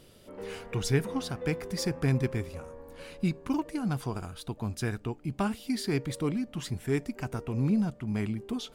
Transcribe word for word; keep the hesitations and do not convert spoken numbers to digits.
Το ζεύγος απέκτησε πέντε παιδιά. Η πρώτη αναφορά στο κοντσέρτο υπάρχει σε επιστολή του συνθέτη κατά τον μήνα του Μέλιτος